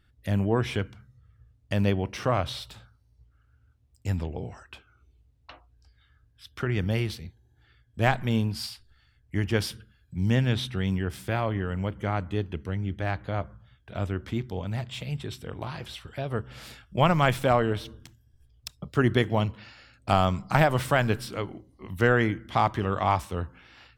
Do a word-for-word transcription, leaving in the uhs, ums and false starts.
and worship, and they will trust in the Lord. It's pretty amazing. That means you're just ministering your failure and what God did to bring you back up to other people, and that changes their lives forever. One of my failures, a pretty big one, um, I have a friend that's a very popular author,